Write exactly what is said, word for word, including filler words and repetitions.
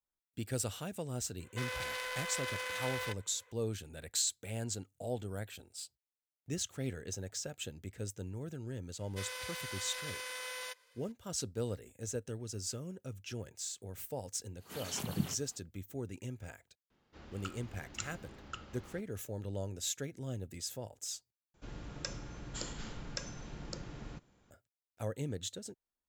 Because a high-velocity impact acts like a powerful explosion that expands in all directions. This crater is an exception because the northern rim is almost perfectly straight. One possibility is that there was a zone of joints or faults in the crust that existed before the impact. When the impact happened, the crater formed along the straight line of these faults. Our image doesn't